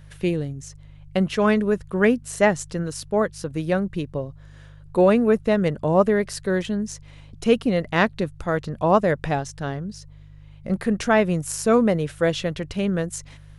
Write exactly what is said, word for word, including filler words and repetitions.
feelings and joined with great zest in the sports of the young people, going with them in all their excursions, taking an active part in all their pastimes, and contriving so many fresh entertainments